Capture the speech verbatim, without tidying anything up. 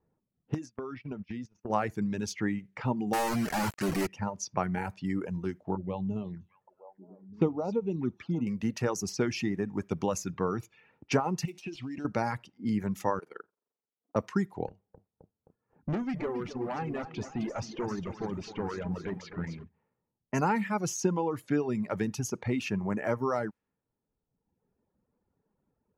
His version of Jesus' life and ministry come long after the accounts by Matthew and Luke were well known. So rather than repeating details associated with the blessed birth, John takes his reader back even farther. A prequel. Moviegoers line up to see a story before the story on the big screen. And I have a similar feeling of anticipation whenever I